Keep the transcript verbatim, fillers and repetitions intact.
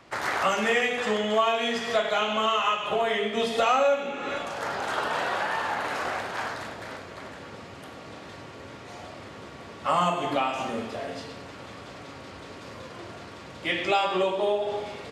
અને ચુમ્માલીસ ટકામાં આખો હિન્દુસ્તાન આ વિકાસની ઊંચાઈ છે. કેટલાક લોકો